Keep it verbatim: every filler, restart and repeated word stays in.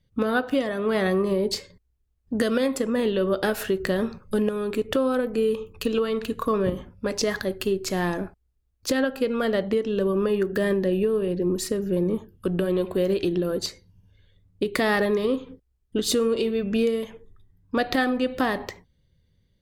Mwaka pyera angwen angec, gamente me lobo Afrika onongo kitorogi ki lweny kikome macake ki caro. Calo kit ma ladit lobo me Uganda Yoweri Museveni odonyo kwede i loch. I kare ni, lucungu i wi biye ma tamgi pat